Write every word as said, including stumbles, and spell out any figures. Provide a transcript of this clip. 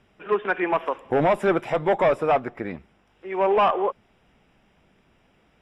فلوسنا في مصر. ومصر بتحبكم يا استاذ عبد الكريم. اي والله و...